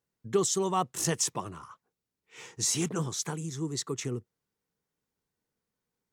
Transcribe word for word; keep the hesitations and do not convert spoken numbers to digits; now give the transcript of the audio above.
doslova předspaná. Z jednoho z talířů vyskočil